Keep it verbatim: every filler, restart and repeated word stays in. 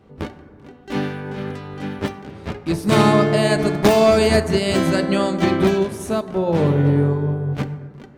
И снова этот бой я день за днем веду с собою.